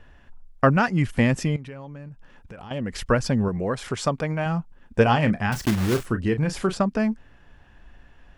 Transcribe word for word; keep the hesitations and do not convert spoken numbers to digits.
Are not you fancying, gentlemen, that I am expressing remorse for something now? That I am asking your forgiveness for something?